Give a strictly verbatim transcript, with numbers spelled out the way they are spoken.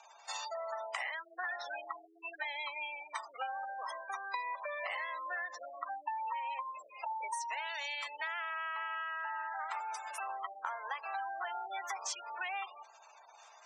It's very nice. I like the way that you break